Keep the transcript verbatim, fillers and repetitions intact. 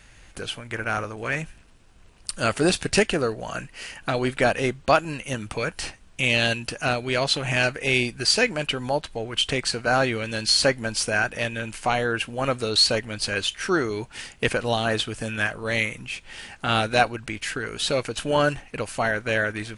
This one, get it out of the way. Uh, for this particular one, uh, we've got a button input, and uh, we also have a the segmenter multiple, which takes a value and then segments that and then fires one of those segments as true if it lies within that range. Uh, that would be true. So if it's one, it'll fire there. These